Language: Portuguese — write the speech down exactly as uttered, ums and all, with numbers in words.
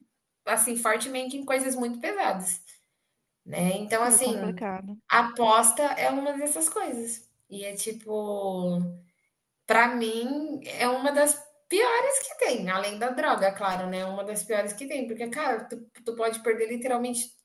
assim, fortemente em coisas muito pesadas, né? Então, É assim, complicado. a aposta é uma dessas coisas. E é tipo, pra mim, é uma das piores que tem, além da droga, claro, né? Uma das piores que tem, porque, cara, tu, tu pode perder literalmente